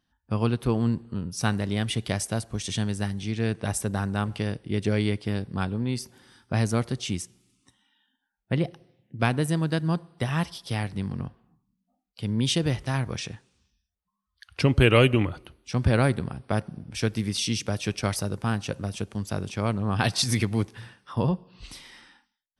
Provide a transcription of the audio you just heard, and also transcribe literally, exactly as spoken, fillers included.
به قول تو اون صندلی هم شکسته است، پشتش هم یه زنجیر، دست دندم که یه جاییه که معلوم نیست و هزار تا چیز. ولی بعد از این مدت ما درک کردیم اونو که میشه بهتر باشه، چون پراید اومد چون پراید اومد بعد شد دویست و شش، بعد شد چهارصد و پنج، بعد شد پانصد و چهار، هر چیزی که بود. خب